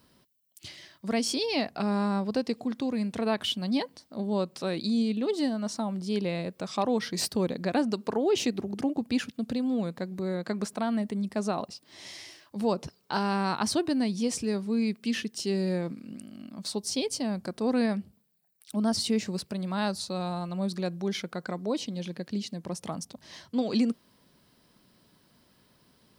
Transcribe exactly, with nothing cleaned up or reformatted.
В России э, вот этой культуры интродакшена нет, вот, и люди, на самом деле, это хорошая история, гораздо проще друг другу пишут напрямую, как бы, как бы странно это ни казалось. Вот. А особенно если вы пишете в соцсети, которые у нас все еще воспринимаются, на мой взгляд, больше как рабочие, нежели как личное пространство. Ну, LinkedIn